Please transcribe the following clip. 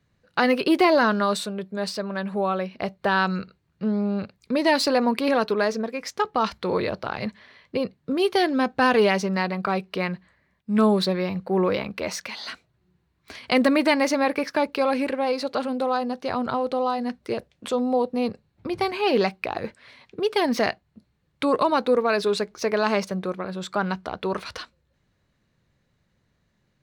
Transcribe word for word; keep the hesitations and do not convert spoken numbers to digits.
ainakin itsellä on noussut nyt myös semmoinen huoli, että mm, mitä jos sille mun kihlatulle esimerkiksi tapahtuu jotain, niin miten mä pärjäisin näiden kaikkien nousevien kulujen keskellä? Entä miten esimerkiksi kaikki, joilla on hirveän isot asuntolainat ja on autolainat ja sun muut, niin miten heille käy? Miten se tur- oma turvallisuus sekä läheisten turvallisuus kannattaa turvata?